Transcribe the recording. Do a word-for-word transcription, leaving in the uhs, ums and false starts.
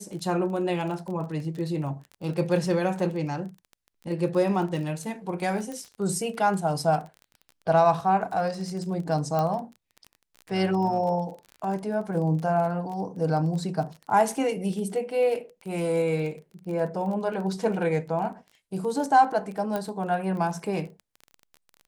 echarle un buen de ganas como al principio, sino el que persevera hasta el final, el que puede mantenerse, porque a veces, pues sí cansa, o sea, trabajar a veces sí es muy cansado, Ajá. pero, ay, te iba a preguntar algo de la música. Ah, es que dijiste que, que, que a todo mundo le gusta el reggaetón, y justo estaba platicando eso con alguien más que